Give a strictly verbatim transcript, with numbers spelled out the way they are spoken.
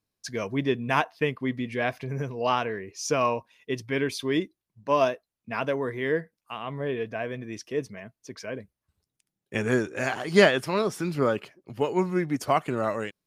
ago. We did not think we'd be drafted in the lottery. So it's bittersweet, but now that we're here, I'm ready to dive into these kids, man. It's exciting. It is. Uh, yeah, it's one of those things where, like, what would we be talking about right